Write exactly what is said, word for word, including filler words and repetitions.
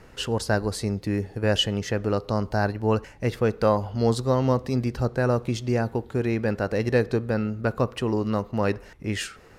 és országos szintű verseny is ebből a tantárgyból egyfajta mozgalmat indíthat el a kisdiákok körében, tehát egyre többen bekapcsolódnak majd, és